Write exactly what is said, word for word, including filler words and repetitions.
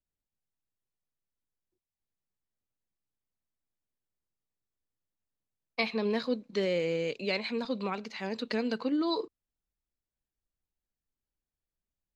احنا بناخد آه، يعني احنا بناخد معالجة حيوانات والكلام ده كله.